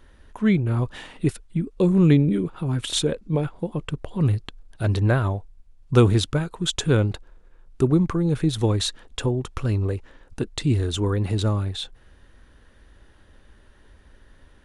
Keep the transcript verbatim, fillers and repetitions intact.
Green now, if you only knew how I've set my heart upon it." And now, though his back was turned, the whimpering of his voice told plainly that tears were in his eyes.